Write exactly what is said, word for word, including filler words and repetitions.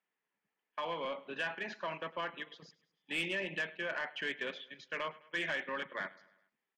However, the Japanese counterpart uses linear inductive actuators instead of free hydraulic rams.